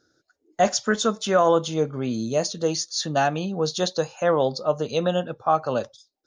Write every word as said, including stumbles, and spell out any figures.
Experts of geology agree yesterday's tsunami was just a herald of the imminent apocalypse.